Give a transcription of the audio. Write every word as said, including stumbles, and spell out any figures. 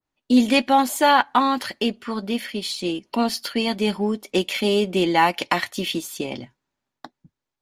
Il dépensa entre et pour défricher, construire des routes et créer des lacs artificiels.